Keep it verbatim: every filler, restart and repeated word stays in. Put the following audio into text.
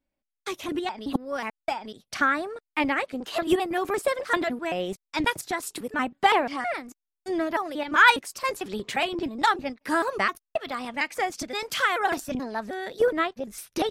I can be anywhere, any time, and I can kill you in over seven hundred ways, and that's just with my bare hands. Not only am I extensively trained in non-combat, but I have access to the entire arsenal of the United States